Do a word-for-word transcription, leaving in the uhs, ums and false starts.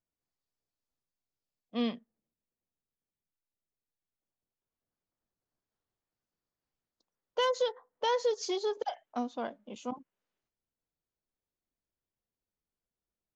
嗯。但是但是其实在，嗯，sorry，你说。